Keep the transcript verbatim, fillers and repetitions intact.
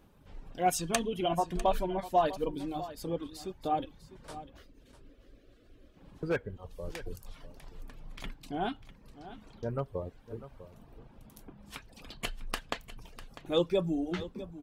Ragazzi, sappiamo tutti che hanno fatto un buff non fight, però bisogna saperlo sfruttare. Cos'è che hanno fatto? Eh? Eh? Che hanno fatto? Che hanno fatto? La W? La W?